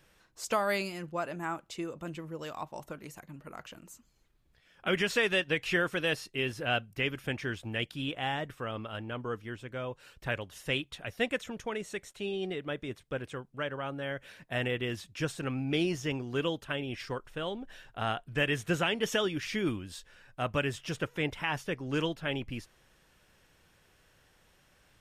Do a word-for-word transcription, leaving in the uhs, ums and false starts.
starring in what amount to a bunch of really awful thirty-second productions. I would just say that the cure for this is uh, David Fincher's Nike ad from a number of years ago titled Fate. I think it's from twenty sixteen. It might be, it's, but it's right around there. And it is just an amazing little tiny short film uh, that is designed to sell you shoes, uh, but is just a fantastic little tiny piece.